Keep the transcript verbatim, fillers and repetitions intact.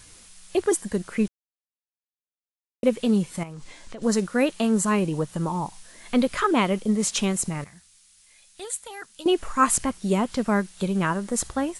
It was the good creature of anything that was a great anxiety with them all, and to come at it in this chance manner. "Is there any prospect yet of our getting out of this place?"